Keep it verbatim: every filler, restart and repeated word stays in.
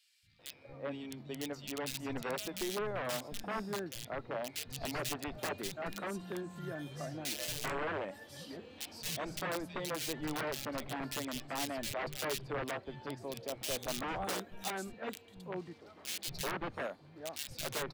And the uni- you went to university here, or? Of course, yes. Okay. And what did you study? Accountancy and finance. Oh, really? Yes. And so seeing as that you worked in accounting and finance, I spoke to a lot of people just at the market. I'm, I'm ex-auditor. Auditor? Yeah. Okay.